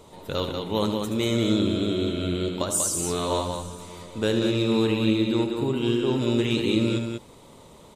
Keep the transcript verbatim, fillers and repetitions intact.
فرت من قسورة بل يريد كل امرئ